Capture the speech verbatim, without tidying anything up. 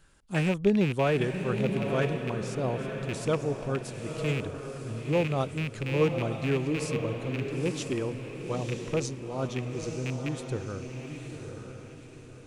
I have been invited, or have invited myself, to several parts of the kingdom, and will not incommode my dear Lucy by coming to Lichfield while her present lodging is of any use to her.